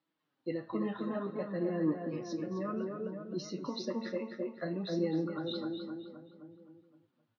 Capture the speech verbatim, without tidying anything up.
est la première femme catalane et espagnole qui s'est consacrée à l'océanographie.